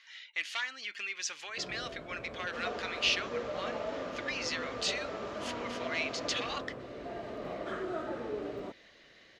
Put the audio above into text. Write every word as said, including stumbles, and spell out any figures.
And finally, you can leave us a voicemail if you want to be part of an upcoming show at one three zero two, four four eight, talk.